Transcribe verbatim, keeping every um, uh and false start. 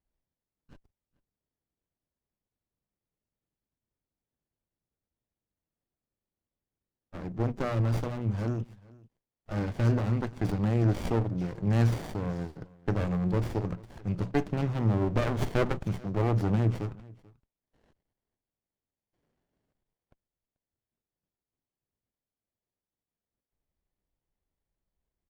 طيب وانت مثلا هل آه، هل عندك في زمايل الشغل ناس آه، كده على مدار شغلك انتقيت منهم وبقوا صحابك مش مجرد زمايل شغل؟